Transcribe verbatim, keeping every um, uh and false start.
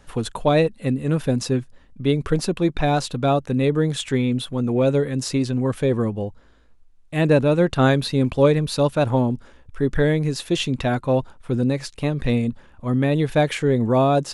was quiet and inoffensive, being principally passed about the neighboring streams when the weather and season were favorable, and at other times he employed himself at home, preparing his fishing tackle for the next campaign, or manufacturing rods